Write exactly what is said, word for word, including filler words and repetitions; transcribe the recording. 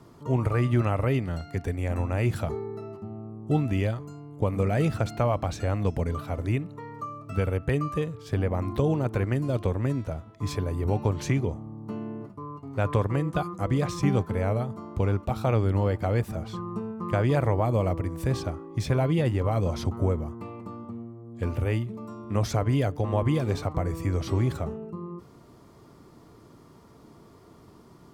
un rey y una reina que tenían una hija. Un día, cuando la hija estaba paseando por el jardín, de repente se levantó una tremenda tormenta y se la llevó consigo. La tormenta había sido creada por el pájaro de nueve cabezas, que había robado a la princesa y se la había llevado a su cueva. El rey no sabía cómo había desaparecido su hija.